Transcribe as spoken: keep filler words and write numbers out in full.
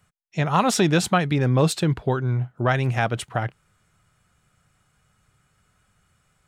And honestly, this might be the most important writing habits practice.